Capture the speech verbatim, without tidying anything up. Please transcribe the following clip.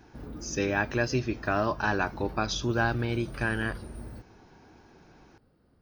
Se ha clasificado a la Copa Sudamericana